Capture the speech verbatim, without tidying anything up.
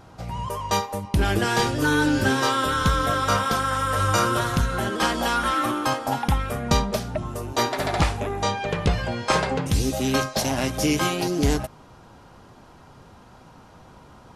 La la la la. La la la. Jadi jireenya